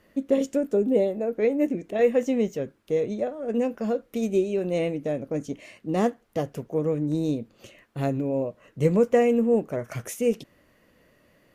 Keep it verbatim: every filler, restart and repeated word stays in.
いた人とね、なんかみんなで歌い始めちゃって、いやー、なんかハッピーでいいよね、みたいな感じになったところに、あの、デモ隊の方から拡声器